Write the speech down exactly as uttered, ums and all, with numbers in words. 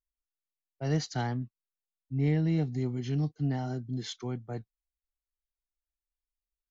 By this time, nearly of the original canal had been destroyed by